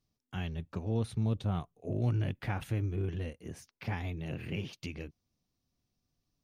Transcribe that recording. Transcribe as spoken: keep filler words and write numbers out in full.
Eine Großmutter ohne Kaffeemühle ist keine richtige